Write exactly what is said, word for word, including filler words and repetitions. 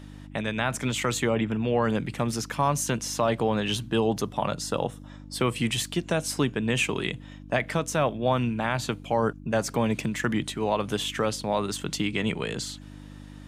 And then that's going to stress you out even more, and it becomes this constant cycle, and it just builds upon itself. So if you just get that sleep initially, that cuts out one massive part that's going to contribute to a lot of this stress and a lot of this fatigue anyways.